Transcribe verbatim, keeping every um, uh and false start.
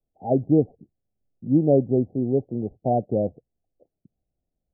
I just, you know, J C, listening to this podcast,